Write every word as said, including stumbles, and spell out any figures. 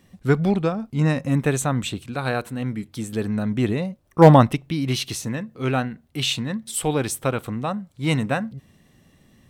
Ve burada yine enteresan bir şekilde hayatın en büyük gizlerinden biri romantik bir ilişkisinin ölen eşinin Solaris tarafından yeniden